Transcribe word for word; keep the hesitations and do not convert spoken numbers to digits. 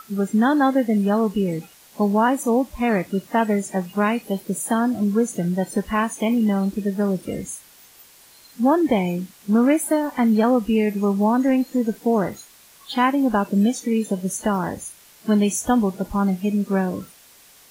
It was none other than Yellow Beard, a wise old parrot with feathers as bright as the sun and wisdom that surpassed any known to the villagers. One day, Marissa and Yellow Beard were wandering through the forest, chatting about the mysteries of the stars, when they stumbled upon a hidden grove.